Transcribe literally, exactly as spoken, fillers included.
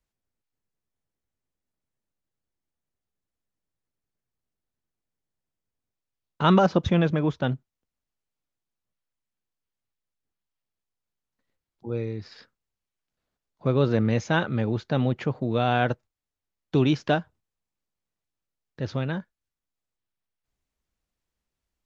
Ambas opciones me gustan. Pues juegos de mesa, me gusta mucho jugar Turista, ¿te suena?